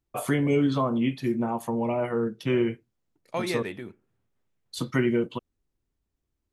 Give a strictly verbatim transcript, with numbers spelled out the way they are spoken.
free movies on YouTube now, from what I heard too. Oh And yeah, so they do. it's a pretty good place.